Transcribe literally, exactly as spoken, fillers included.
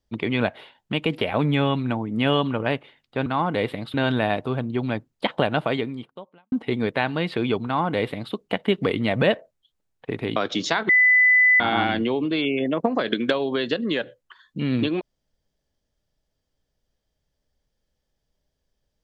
kiểu như là mấy cái chảo nhôm, nồi nhôm rồi đấy, cho nó để sản xuất, nên là tôi hình dung là chắc là nó phải dẫn nhiệt tốt lắm thì người ta mới sử dụng nó để sản xuất các thiết bị nhà bếp. Thì thì Ờ, chính xác. À, à, nhôm thì nó không phải đứng đầu về dẫn nhiệt, ừ. nhưng